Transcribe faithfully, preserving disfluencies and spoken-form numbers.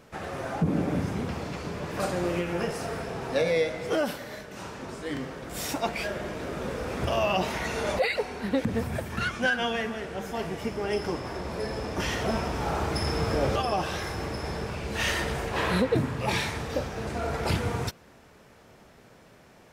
Fucking we get with this. Yeah, yeah, yeah. Fuck. Oh. no, no, wait, wait. I fucking kicked my ankle. Oh.